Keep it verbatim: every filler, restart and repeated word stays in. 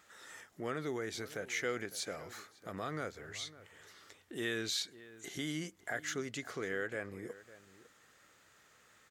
One of the ways that that showed itself, among others, is he actually declared, and